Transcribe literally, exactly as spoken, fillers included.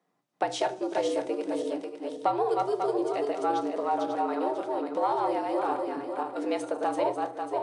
Подчеркнуто этой видности помогут выполнить этот важный поворотный маневр плавно и аккуратно, вместо того,